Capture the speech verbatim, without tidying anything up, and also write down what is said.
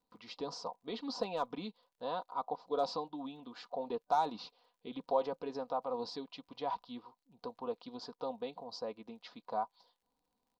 de extensão. Mesmo sem abrir, né, a configuração do Windows com detalhes, ele pode apresentar para você o tipo de arquivo. Então, por aqui você também consegue identificar